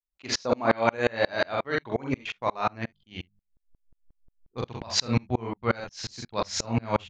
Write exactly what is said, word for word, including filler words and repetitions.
questão maior é a vergonha de falar, né, que eu tô passando por, por essa situação, né? Eu acho